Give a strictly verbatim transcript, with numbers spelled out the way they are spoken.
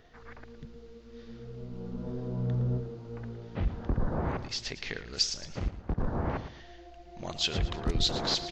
At least take care of this thing. Monster that grows and explodes.